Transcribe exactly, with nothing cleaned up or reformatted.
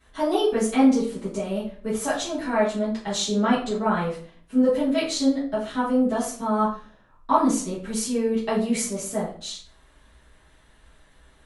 Her labours ended for the day with such encouragement as she might derive from the conviction of having thus far honestly pursued a useless search.